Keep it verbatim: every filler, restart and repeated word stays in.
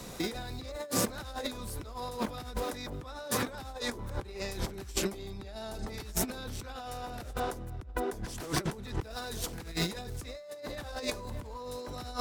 Я не знаю, снова ты по краю режешь меня без ножа. Что же будет дальше? Я теряю голову.